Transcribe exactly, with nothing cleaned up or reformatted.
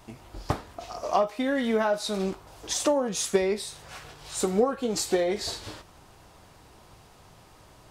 Up here you have some storage space, some working space.